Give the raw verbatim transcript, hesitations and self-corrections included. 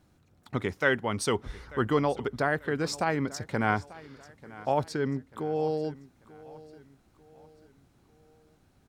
Okay, third one. So we're going a little bit darker this time. It's a kind of autumn gold.